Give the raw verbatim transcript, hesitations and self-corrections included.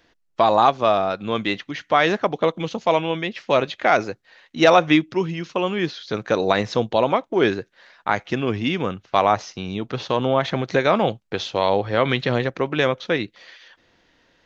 falava no ambiente com os pais, acabou que ela começou a falar no ambiente fora de casa. E ela veio pro Rio falando isso, sendo que lá em São Paulo é uma coisa. Aqui no Rio, mano, falar assim, o pessoal não acha muito legal, não. O pessoal realmente arranja problema com isso aí.